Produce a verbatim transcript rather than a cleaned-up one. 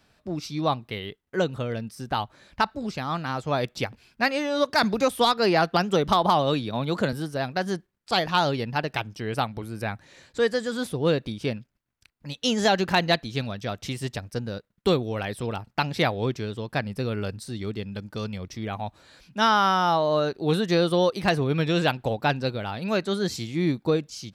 不希望给任何人知道，他不想要拿出来讲。那你就说干不就刷个牙短嘴泡泡而已哦，有可能是这样，但是在他而言，他的感觉上不是这样，所以这就是所谓的底线。你硬是要去开人家底线玩笑，其实讲真的，对我来说啦，当下我会觉得说，干你这个人是有点人格扭曲啦齁。那、呃、我是觉得说，一开始我原本就是想狗干这个啦，因为就是喜剧归喜